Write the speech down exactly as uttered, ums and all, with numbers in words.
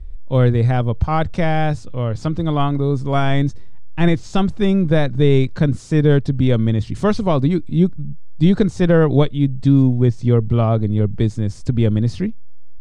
or they have a podcast or something along those lines, and it's something that they consider to be a ministry. First of all, do you you do you consider what you do with your blog and your business to be a ministry?